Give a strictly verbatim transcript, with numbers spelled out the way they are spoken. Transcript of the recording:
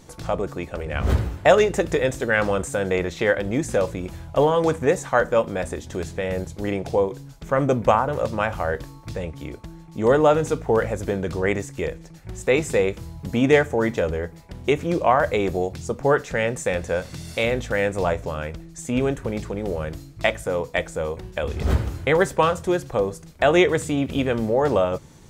It's publicly coming out. Elliott took to Instagram on Sunday to share a new selfie along with this heartfelt message to his fans, reading, quote, "From the bottom of my heart, thank you. Your love and support has been the greatest gift. Stay safe, be there for each other. If you are able, support Trans Santa and Trans Lifeline. See you in twenty twenty-one. X O X O Elliott." In response to his post, Elliott received even more love